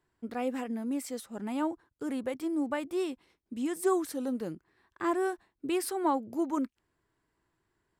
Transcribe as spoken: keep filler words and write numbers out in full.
ड्राइभारनो message हरनायाव ओरैबादि नुबाय दि बियो जौसो लोंदों आरो बे समाव गुबुन